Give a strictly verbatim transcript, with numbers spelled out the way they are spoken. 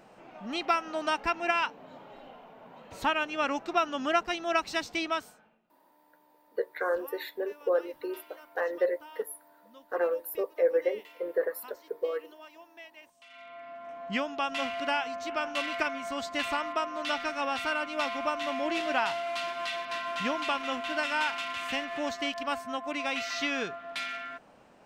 にばんの中村、さらにはろくばんの村上も落車しています。The transitional qualities of Pandarictus are also evident in the rest of the body. よんばんの福田、いちばんの三上、そしてさんばんの中川、さらにはごばんの森村、よんばんの福田が先行していきます。残りがいっ周。